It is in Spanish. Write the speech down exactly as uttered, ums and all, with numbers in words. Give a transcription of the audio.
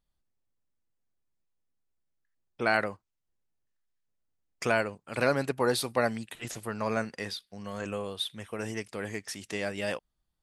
Claro, claro. Realmente por eso para mí Christopher Nolan es uno de los mejores directores que existe a día de hoy.